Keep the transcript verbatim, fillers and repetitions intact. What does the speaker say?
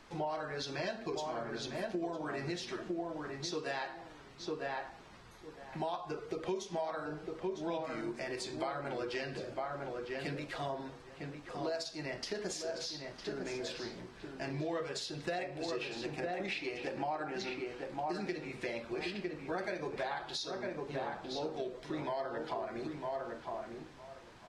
modernism and postmodernism forward in history, forward in so that so that mo the, the postmodern the post worldview and its environmental agenda, environmental agenda can become can become less in antithesis, less in antithesis to the mainstream to the and more of a synthetic more position a synthetic that can appreciate that modernism that modern isn't going to be vanquished. Going to be We're not going to go back to some go back to local pre-modern economy. Pre-modern economy.